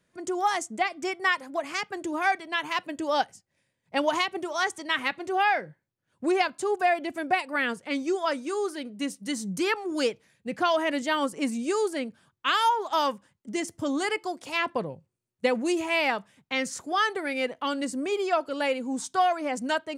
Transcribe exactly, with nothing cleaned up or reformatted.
to us, that did not, what happened to her did not happen to us. And what happened to us did not happen to her. We have two very different backgrounds, and you are using this, this dimwit, Nikole Hannah-Jones is using all of this political capital that we have and squandering it on this mediocre lady whose story has nothing